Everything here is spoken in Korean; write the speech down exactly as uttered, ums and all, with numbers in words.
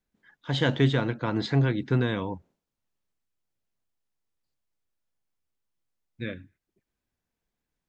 하셔야 되지 않을까 하는 생각이 드네요. 네.